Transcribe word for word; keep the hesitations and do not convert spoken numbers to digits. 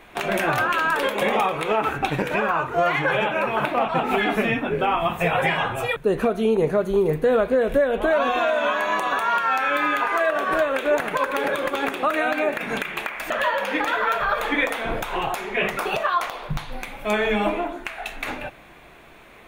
那个很好喝，很好喝，决心很大吗？对，靠近一点，靠近一点。对了，对了，对了，对了，对了，对了，对了，对了。OK OK。好，一个，挺好。哎呀。